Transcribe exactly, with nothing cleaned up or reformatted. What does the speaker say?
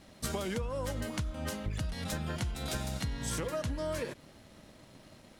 Споем все родное.